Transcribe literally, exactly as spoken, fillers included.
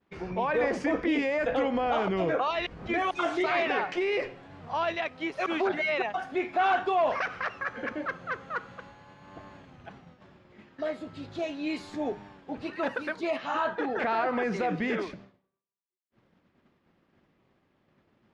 Olha esse Pietro, mano! Olha que Meu sujeira! Sai daqui! Olha que sujeira! Explicado! Mas o que que é isso? O que que eu fiz de errado? Karma is a bitch!